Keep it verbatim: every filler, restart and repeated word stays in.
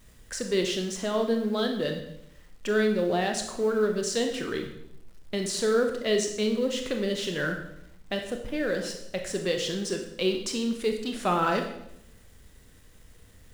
exhibitions held in London during the last quarter of a century, and served as English commissioner at the Paris exhibitions of eighteen fifty-five,